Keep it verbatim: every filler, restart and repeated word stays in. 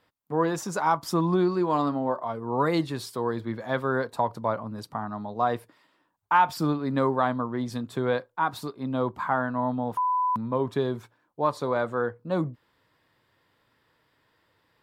Rory, this is absolutely one of the more outrageous stories we've ever talked about on This Paranormal Life. Absolutely no rhyme or reason to it. Absolutely no paranormal motive whatsoever. No